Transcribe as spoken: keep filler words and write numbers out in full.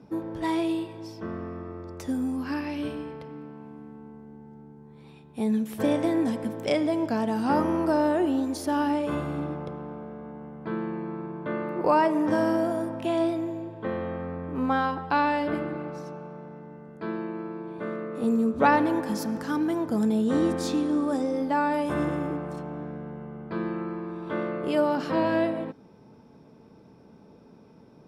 Place to hide, and I'm feeling like a feeling, got a hunger inside. One look in my eyes, and you're running, cause I'm coming, gonna eat you alive. Your heart